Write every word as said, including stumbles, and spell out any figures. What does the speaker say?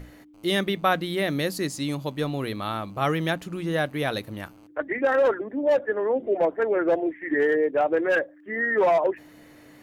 A N P ပါတီရဲ့မဲဆွေစည်းရုံးဟောပြောမှုတွေမှာဘာတွေများထူးထူးခြားခြားတွေ့ရလဲခင်ဗျအဓိကတော့လူထုကကျွန်တော်တို့ပုံမှာစိတ်ဝင်စားမှုရှိတယ်ဒါပေမဲ့ကြီးရွာ